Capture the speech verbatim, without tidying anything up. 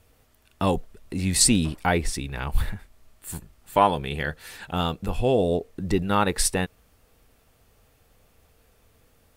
Oh, you see, I see now. Follow me here. Um, the hole did not extend